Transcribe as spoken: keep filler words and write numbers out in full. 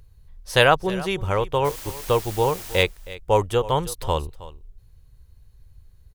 চেৰাপুঞ্জী ভাৰতৰ উত্তৰ-পূবৰ এক পৰ্যটনস্থল।